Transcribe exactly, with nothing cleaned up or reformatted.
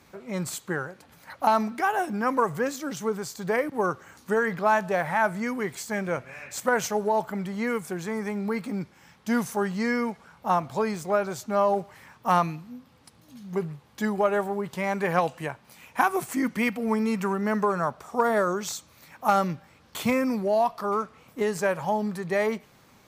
in spirit. Um, got a number of visitors with us today. We're very glad to have you. We extend a special welcome to you. If there's anything we can do for you, um, please let us know. Um, we'll do whatever we can to help you. Have a few people we need to remember in our prayers. Um, Ken Walker is at home today.